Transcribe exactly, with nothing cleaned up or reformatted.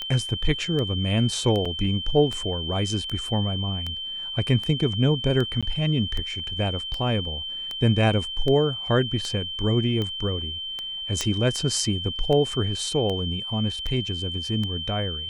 As the picture of a man's soul being pulled for rises before my mind, I can think of no better companion picture to that of Pliable than that of poor, hard-beset Brodie of Brodie, as he lets us see the pull for his soul in the honest pages of his inward diary.